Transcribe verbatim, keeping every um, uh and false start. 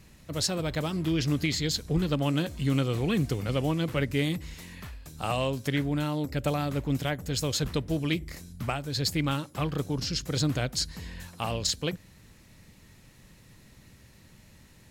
La passada va acabar amb dues notícies, una de bona i una de dolenta. Una de bona perquè el Tribunal Català de Contractes del Sector Públic va desestimar els recursos presentats als plecs.